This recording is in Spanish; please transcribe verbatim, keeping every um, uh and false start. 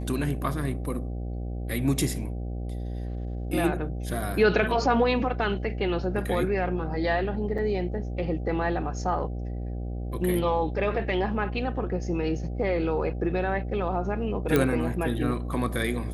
tunas y pasas hay por hay muchísimo. Y, Claro. o sea, Y otra cosa muy importante que no se te ok, puede olvidar más allá de los ingredientes es el tema del amasado. ok. No creo que tengas máquina porque si me dices que lo es primera vez que lo vas a hacer, no Sí, creo que bueno, no, tengas es que máquina. yo, como te digo,